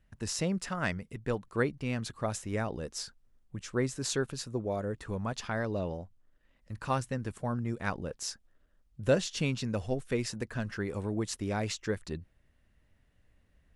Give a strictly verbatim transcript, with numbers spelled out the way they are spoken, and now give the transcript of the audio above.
At the same time, it built great dams across the outlets, which raised the surface of the water to a much higher level and caused them to form new outlets, thus changing the whole face of the country over which the ice drifted.